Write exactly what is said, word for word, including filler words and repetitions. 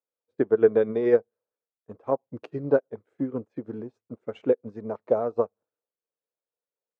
Sie will in der Nähe, enthaupten Kinder, entführen Zivilisten, verschleppen sie nach Gaza.